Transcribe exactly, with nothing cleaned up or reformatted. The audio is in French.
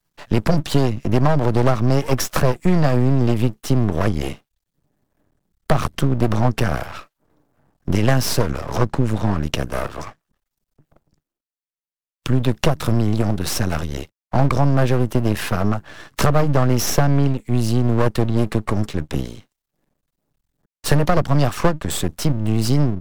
Les pompiers et des membres de l'armée extraient une à une les victimes broyées. Partout des brancards, des linceuls recouvrant les cadavres. Plus de quatre millions de salariés, en grande majorité des femmes, travaillent dans les cinq mille usines ou ateliers que compte le pays. Ce n'est pas la première fois que ce type d'usine